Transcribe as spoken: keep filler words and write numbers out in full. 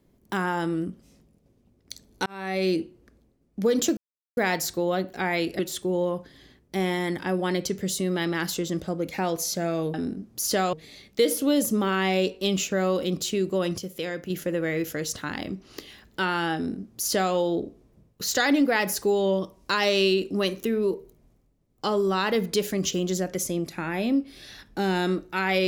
um, I went to grad school. I, I went to school and I wanted to pursue my master's in public health. So, um, so this was my intro into going to therapy for the very first time. Um, so starting grad school, I went through a lot of different changes at the same time. Um, I